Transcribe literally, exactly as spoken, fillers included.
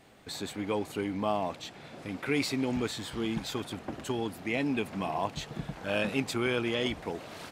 As we go through March, increasing numbers as we sort of towards the end of March uh, into early April.